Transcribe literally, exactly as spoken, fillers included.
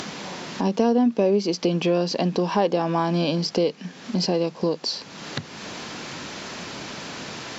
I tell them Paris is dangerous and to hide their money instead inside their clothes.